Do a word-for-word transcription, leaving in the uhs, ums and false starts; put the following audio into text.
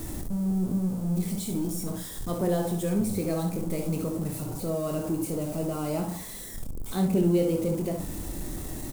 mm, difficilissimo. Ma poi l'altro giorno mi spiegava anche il tecnico come ha fatto la pulizia della caldaia, anche lui ha dei tempi da